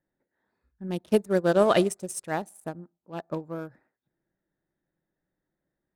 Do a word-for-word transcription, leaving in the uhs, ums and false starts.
When my kids were little, I used to stress somewhat over